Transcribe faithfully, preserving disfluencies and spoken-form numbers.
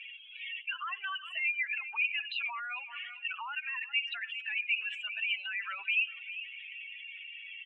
Now, I'm not saying you're going to wake up tomorrow and automatically start Skyping with somebody in Nairobi.